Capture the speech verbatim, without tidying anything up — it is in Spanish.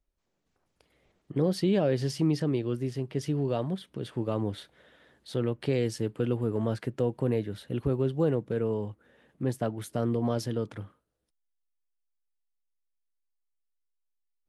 No, sí, a veces sí mis amigos dicen que si jugamos, pues jugamos. Solo que ese pues lo juego más que todo con ellos. El juego es bueno, pero me está gustando más el otro.